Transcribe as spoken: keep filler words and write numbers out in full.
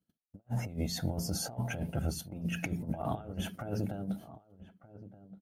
Matthews was the subject of a speech given by Irish President, Irish President